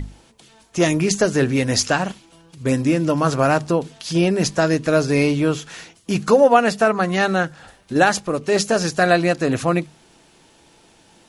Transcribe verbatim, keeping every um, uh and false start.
tianguistas del bienestar, vendiendo más barato. ¿Quién está detrás de ellos? ¿Y cómo van a estar mañana las protestas? Está en la línea telefónica